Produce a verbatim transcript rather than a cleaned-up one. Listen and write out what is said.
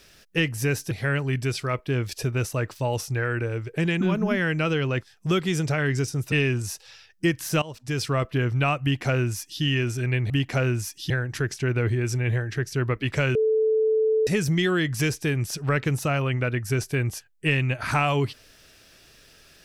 exist inherently disruptive to this like false narrative. And in mm-hmm. one way or another, like Loki's entire existence is itself disruptive, not because he is an in- because he inherent trickster, though he is an inherent trickster, but because his mere existence, reconciling that existence in how he